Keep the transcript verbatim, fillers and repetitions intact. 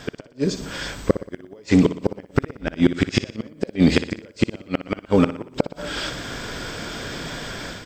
detalles para que Uruguay se incorpore plena y oficialmente a la iniciativa china de una granja, una ruta